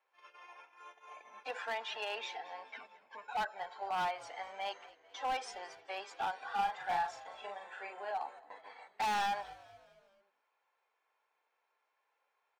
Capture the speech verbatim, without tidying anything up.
differentiation and compartmentalize and make choices based on contrast and human free will. And